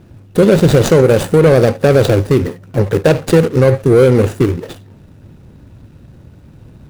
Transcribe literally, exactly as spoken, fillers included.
Todas esas obras fueron adaptadas al cine, aunque Thatcher no actuó en los filmes.